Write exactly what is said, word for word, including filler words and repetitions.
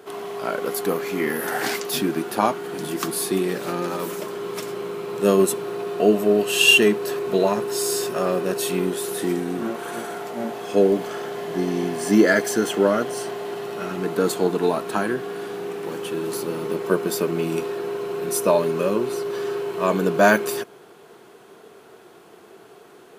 Alright, let's go here to the top. As you can see, uh, those oval shaped blocks uh, that's used to hold the Z-axis rods. Um, it does hold it a lot tighter, which is uh, the purpose of me installing those. Um, in the back,